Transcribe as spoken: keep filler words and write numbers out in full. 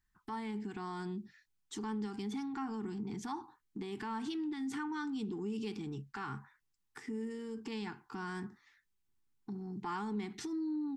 너의 그런 주관적인 생각으로 인해서 내가 힘든 상황이 놓이게 되니까 그게 약간 어, 마음의 품